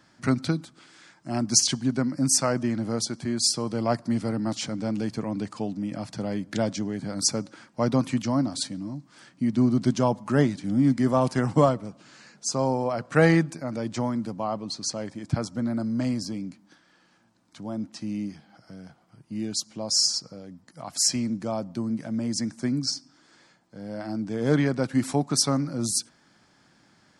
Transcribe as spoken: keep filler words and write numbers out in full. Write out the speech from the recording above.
printed and distribute them inside the universities. So they liked me very much. And then later on, they called me after I graduated and said, why don't you join us, you know? You do the job great, you know? You give out your Bible. So I prayed and I joined the Bible Society. It has been an amazing twenty uh, years plus. Uh, I've seen God doing amazing things. Uh, and the area that we focus on is